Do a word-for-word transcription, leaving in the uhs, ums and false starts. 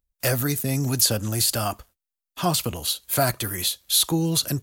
everything would suddenly stop. Hospitals, factories, schools, and